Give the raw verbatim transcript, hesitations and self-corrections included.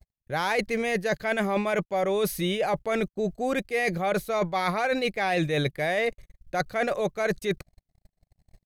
रातिमे जखन हमर पड़ोसी अपन कुकुरकेँ घरसँ बाहर निकालि देलकै तखन ओकर चित्